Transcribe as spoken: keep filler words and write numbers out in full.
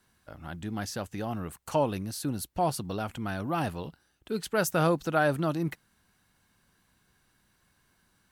I do myself the honour of calling as soon as possible after my arrival to express the hope that I have not inc-